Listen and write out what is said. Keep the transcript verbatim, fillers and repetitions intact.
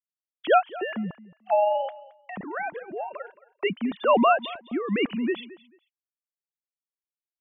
Grab it, Waller. Thank you so much. You're making this